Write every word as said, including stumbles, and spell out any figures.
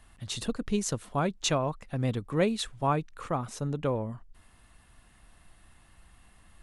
And she took a piece of white chalk and made a great white cross on the door.